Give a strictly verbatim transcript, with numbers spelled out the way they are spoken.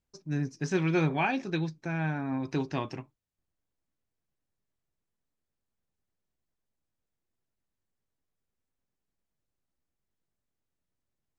¿Es es el Breath of the Wild o te gusta, o te gusta otro?